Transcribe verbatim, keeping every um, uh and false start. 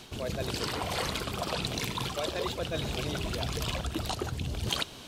পঁয়তাল্লিশ পঁয়তাল্লিশ পঁয়তাল্লিশ মানে